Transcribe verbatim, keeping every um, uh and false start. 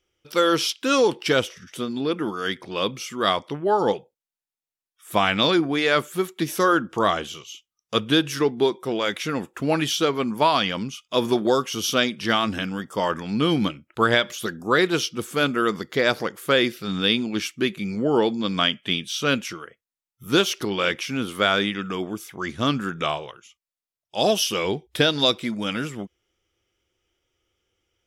There are still Chesterton literary clubs throughout the world. Finally, we have fifty-third prizes, a digital book collection of twenty-seven volumes of the works of Saint John Henry Cardinal Newman, perhaps the greatest defender of the Catholic faith in the English-speaking world in the nineteenth century. This collection is valued at over three hundred dollars. Also, ten lucky winners will